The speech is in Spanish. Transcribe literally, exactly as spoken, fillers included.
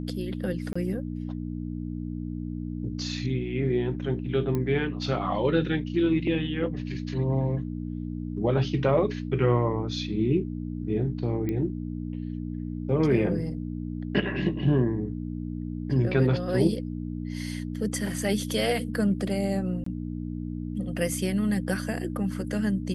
tranquilo el tuyo. Sí, bien, tranquilo también. O sea, ahora tranquilo diría yo, porque estuvo igual agitado, pero sí, bien, todo bien, todo Qué bien. bueno, ¿En qué qué bueno. andas tú? Oye, pucha, ¿sabéis qué? Encontré mm, recién una caja con fotos antiguas